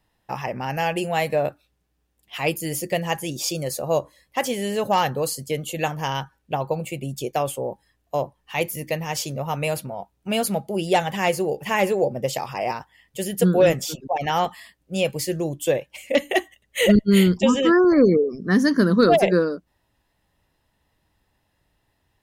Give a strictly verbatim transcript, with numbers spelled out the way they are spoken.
小孩嘛，那另外一个孩子是跟他自己姓的时候，他其实是花很多时间去让他老公去理解到说，哦，孩子跟他姓的话没有什么没有什么不一样啊，他还是我他还是我们的小孩啊，就是这不会很奇怪，嗯、然后你也不是入赘，嗯，就是、哦、对，男生可能会有这个。